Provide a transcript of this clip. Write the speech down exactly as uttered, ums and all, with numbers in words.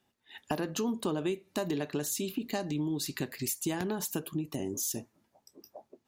Ha raggiunto la vetta della classifica di musica cristiana statunitense.